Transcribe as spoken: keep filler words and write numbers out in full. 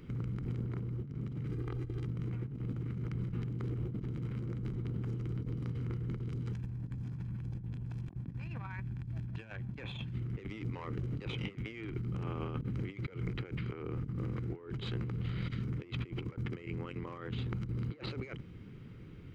Jack. Yes. Have you, Mark? Yes. Have you, uh, have you got in touch with uh, Words and these people about the meeting, Wayne Morris? Yes, I've got.